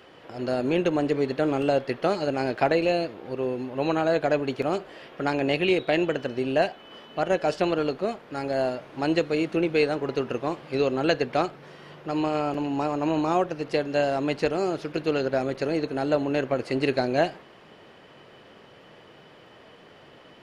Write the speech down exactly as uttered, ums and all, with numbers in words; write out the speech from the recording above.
அந்த மீண்டும் மஞ்சள் பை திட்டம் நல்ல திட்டம். அதை நாங்கள் கடையில் ஒரு ரொம்ப நாளாகவே கடைபிடிக்கிறோம். இப்போ நாங்கள் நெகிழியை பயன்படுத்துறது இல்லை. வர்ற கஸ்டமர்களுக்கும் நாங்கள் மஞ்சள் பை துணி பை தான் கொடுத்துட்ருக்கோம். இது ஒரு நல்ல திட்டம். நம்ம நம்ம நம்ம மாவட்டத்தை சேர்ந்த அமைச்சரும் சுற்றுச்சூழல் அமைச்சரும் இதுக்கு நல்ல முன்னேற்பாடு செஞ்சுருக்காங்க.